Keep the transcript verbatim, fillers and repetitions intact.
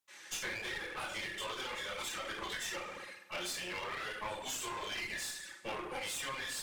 al director de la Unidad Nacional de Protección, al señor Augusto Rodríguez, por omisiones